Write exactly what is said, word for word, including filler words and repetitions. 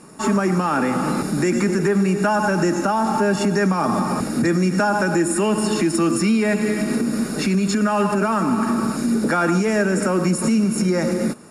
și mai mare decât demnitatea de tată și de mamă, demnitatea de soț și soție și niciun alt rang, carieră sau distinție